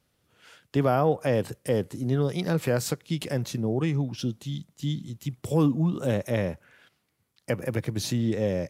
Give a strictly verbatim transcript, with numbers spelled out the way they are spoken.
det var jo, at, at i nitten enoghalvfjerds, så gik Antinote i huset, de, de, de brød ud af, af, af, hvad kan man sige, af,